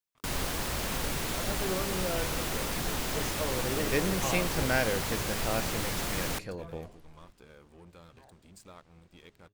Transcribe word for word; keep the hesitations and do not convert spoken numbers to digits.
It didn't seem to matter, because Natasha makes me unkillable.